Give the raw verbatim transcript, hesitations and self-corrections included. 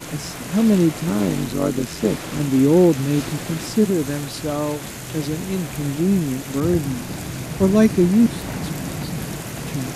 How many times are the sick and the old made to consider themselves as an inconvenient burden, or like a useless person to